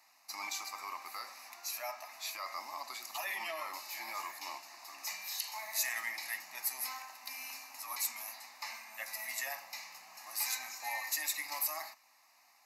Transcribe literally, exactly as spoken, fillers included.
Co na mistrzostwach Europy, tak? Świata. Świata, no to się troszkę ale juniorów. Juniorów, no. Dzisiaj robimy trening pleców. Zobaczymy, jak to wyjdzie, bo jesteśmy po ciężkich nocach.